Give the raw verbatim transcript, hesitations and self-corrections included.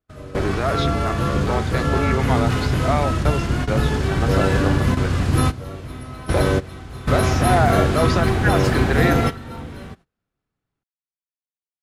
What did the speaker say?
تزهقش من تقعد فيها كل يوم على نفس اه وبتاع، بس متزهقش مثلا بس لو سافرنا على اسكندرية